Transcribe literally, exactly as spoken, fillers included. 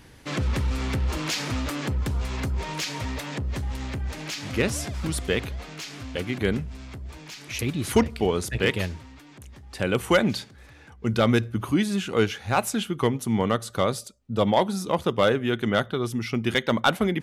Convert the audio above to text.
Guess who's back? Back again. Shady's Football's back. back. Again. Tell a friend. Und damit begrüße ich euch herzlich willkommen zum Monarchs Cast. Der Markus ist auch dabei, wie ihr gemerkt habt, dass er mich schon direkt am Anfang in die